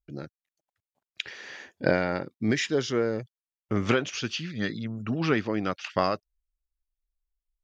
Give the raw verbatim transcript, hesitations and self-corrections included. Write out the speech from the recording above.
Myślę, że wręcz przeciwnie, im dłużej wojna trwa,